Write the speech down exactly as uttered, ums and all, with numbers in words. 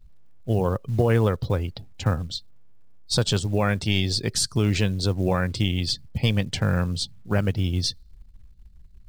or boilerplate terms, such as warranties, exclusions of warranties, payment terms, remedies.